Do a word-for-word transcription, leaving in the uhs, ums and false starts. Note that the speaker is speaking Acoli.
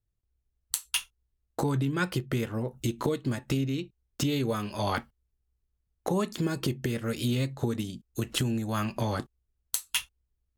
Kodi ma kipito i koc matidi tye i wang ot. Koc ma kipito iye kodi ocung i wang ot.